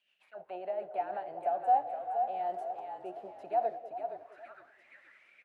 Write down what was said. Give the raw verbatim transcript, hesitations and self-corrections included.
Beta, gamma, and delta, and they can together together.